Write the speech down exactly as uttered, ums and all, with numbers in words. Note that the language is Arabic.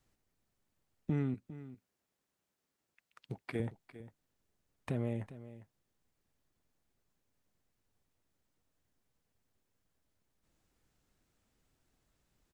امم. اوكي. تمام.